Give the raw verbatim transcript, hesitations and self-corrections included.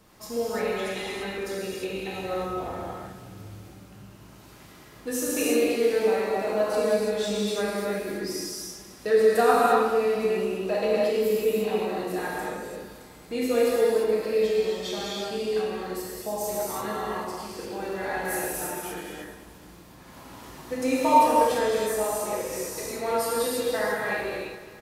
Small range and numbers between eight and eleven bar. This is the indicator label that lets you know the machine is ready for use. There's a dot indicating that indicates the heating element is active. These lights will blink occasionally, showing the heating element is pulsing on and on to keep the boiler at a set temperature. The default temperature is in Celsius. If you want to switch it to Fahrenheit,